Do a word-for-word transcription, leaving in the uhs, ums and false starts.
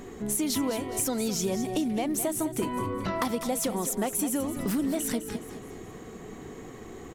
Ses jouets, son hygiène et même sa santé. Avec l'assurance Maxiso, vous ne laisserez plus.